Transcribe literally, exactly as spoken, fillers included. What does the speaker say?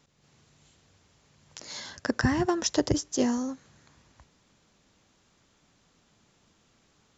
какая вам что то сделала